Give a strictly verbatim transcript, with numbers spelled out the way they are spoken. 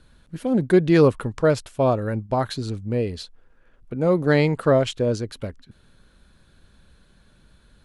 We found a good deal of compressed fodder and boxes of maize, but no grain crushed as expected.